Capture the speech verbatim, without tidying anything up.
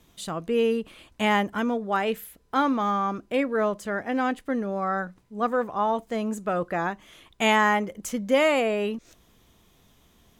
shall be. And I'm a wife, a mom, a realtor, an entrepreneur, lover of all things Boca. And today